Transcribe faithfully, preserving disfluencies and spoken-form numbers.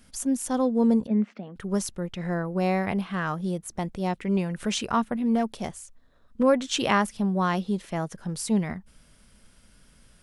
Some subtle woman instinct whispered to her where and how he had spent the afternoon, for she offered him no kiss, nor did she ask him why he had failed to come sooner.